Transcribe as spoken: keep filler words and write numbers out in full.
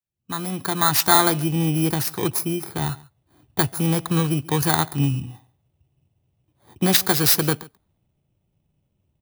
Maminka má stále divný výraz v očích a tatínek mluví pořád míň. Dneska ze sebe